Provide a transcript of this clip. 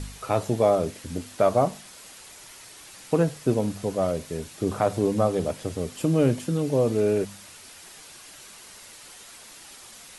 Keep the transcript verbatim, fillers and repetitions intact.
가수가 이렇게 묶다가 포레스트 검프가 이제 그 가수 음악에 맞춰서 춤을 추는 거를